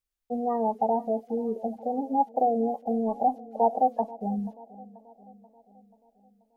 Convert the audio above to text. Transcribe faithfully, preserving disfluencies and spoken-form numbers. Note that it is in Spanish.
en nada para recibir este mismo premio en otras cuatro ocasiones.